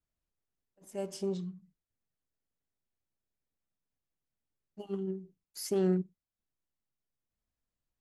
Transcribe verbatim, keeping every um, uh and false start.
Você atinge. Sim, sim.